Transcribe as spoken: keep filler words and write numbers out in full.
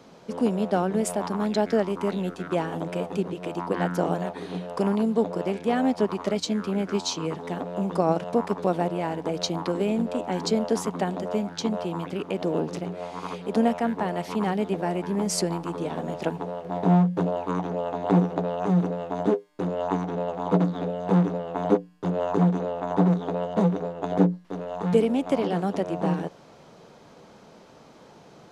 Il cui midollo è stato mangiato dalle termiti bianche, tipiche di quella zona, con un imbucco del diametro di tre centimetri circa, un corpo che può variare dai centoventi ai centosettanta centimetri ed oltre, ed una campana finale di varie dimensioni di diametro. Per emettere la nota di base